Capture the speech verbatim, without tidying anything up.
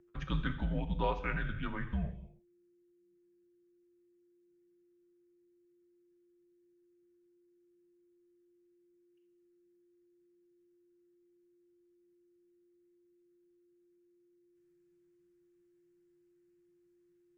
आजकल तेरे को बहुत उदास रहने लगी है भाई तू।